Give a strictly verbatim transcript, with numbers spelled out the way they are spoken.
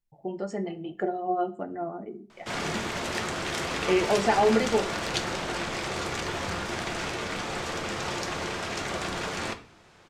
juntos en el micrófono y así. Eh, o sea, hombre y mu